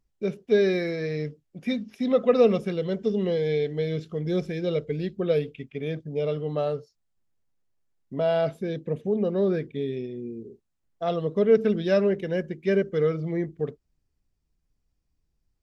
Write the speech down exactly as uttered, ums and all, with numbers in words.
Este, sí, sí me acuerdo de los elementos me- medio escondidos ahí de la película y que quería enseñar algo más, más eh, profundo, ¿no? De que a lo mejor eres el villano y que nadie te quiere, pero eres muy importante